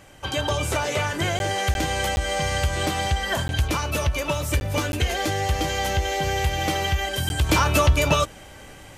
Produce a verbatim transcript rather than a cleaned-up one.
Talking about Cyanide, I'm talking about Symphony, I'm talking about